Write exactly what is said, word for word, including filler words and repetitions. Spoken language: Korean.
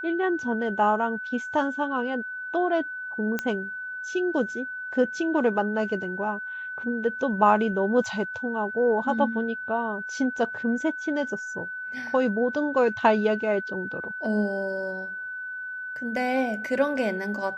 일 년 전에 나랑 비슷한 상황에 또래 동생, 친구지? 그 친구를 만나게 된 거야. 근데 또 말이 너무 잘 통하고 하다 음. 보니까 진짜 금세 친해졌어. 거의 모든 걸 다 이야기할 정도로. 어, 근데 그런 게 있는 것 같아.